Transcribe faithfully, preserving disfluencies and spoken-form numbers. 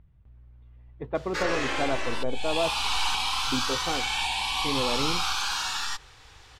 Está protagonizada por Berta Vázquez, Vito Sanz, Chino Darín,